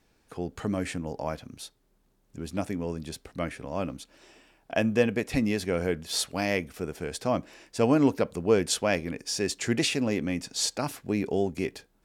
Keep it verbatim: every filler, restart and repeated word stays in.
called promotional items. There was nothing more than just promotional items. And then about ten years ago, I heard swag for the first time. So I went and looked up the word swag, and it says traditionally it means stuff we all get.